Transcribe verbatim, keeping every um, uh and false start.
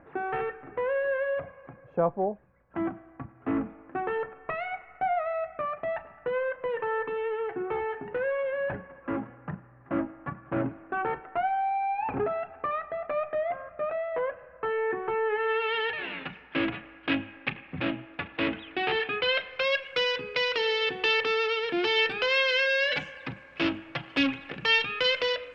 Shuffle.